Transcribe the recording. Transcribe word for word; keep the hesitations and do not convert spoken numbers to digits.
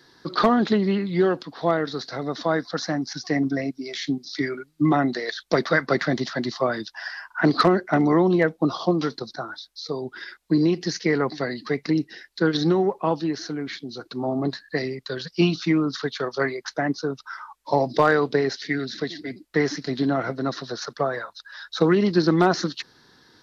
Currently, Europe requires us to have a five percent sustainable aviation fuel mandate by by twenty twenty-five, and current, and we're only at one hundredth of that. So we need to scale up very quickly. There's no obvious solutions at the moment. They, there's e-fuels, which are very expensive, or bio-based fuels, which we basically do not have enough of a supply of. So really, there's a massive